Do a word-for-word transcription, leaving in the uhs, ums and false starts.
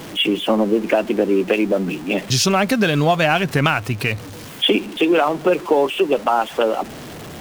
ci sono dedicati per i, per i bambini. Eh. Ci sono anche delle nuove aree tematiche. Sì, seguirà un percorso che basta